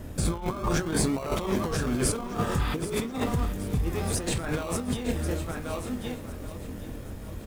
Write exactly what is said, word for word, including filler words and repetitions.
Slogan koşabilirsin, maraton koşabilirsin ama hedefini hedef seçmen lazım ki seçmen lazım ki